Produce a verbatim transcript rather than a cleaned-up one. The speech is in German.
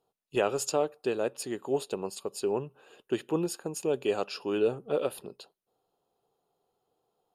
Jahrestag der Leipziger Großdemonstration durch Bundeskanzler Gerhard Schröder eröffnet.